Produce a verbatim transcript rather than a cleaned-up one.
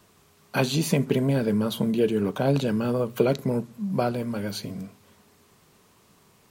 Allí se imprime además un diario local llamado "Blackmore Vale Magazine".